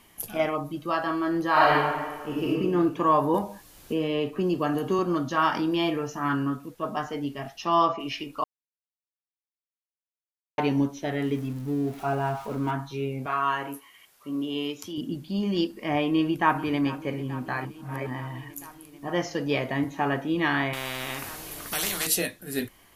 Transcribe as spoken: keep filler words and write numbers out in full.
che ero abituata a mangiare e che qui non trovo, e quindi quando torno già i miei lo sanno, tutto a base di carciofi, cicorie, mozzarelle di bufala, formaggi vari, quindi sì, i chili è inevitabile metterli in Italia. Eh, adesso dieta, insalatina e... Ma lei invece, ad esempio,